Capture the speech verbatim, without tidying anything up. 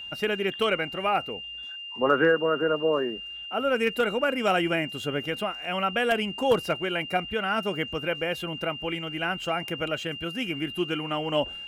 Buonasera direttore, ben trovato. Buonasera, buonasera a voi. Allora direttore, come arriva la Juventus? Perché insomma è una bella rincorsa quella in campionato che potrebbe essere un trampolino di lancio anche per la Champions League in virtù dell'uno a uno